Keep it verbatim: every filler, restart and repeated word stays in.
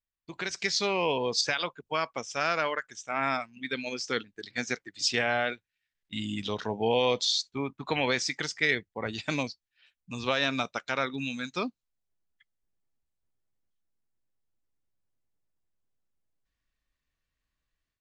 ¿Tú crees que eso sea lo que pueda pasar ahora que está muy de moda esto de la inteligencia artificial y los robots? ¿Tú, tú cómo ves? ¿Sí crees que por allá nos, nos vayan a atacar algún momento?